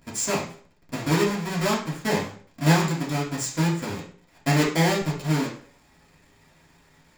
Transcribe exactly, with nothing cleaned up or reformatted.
itself. When it had been brought before, now did the darkness fade from it, and it all became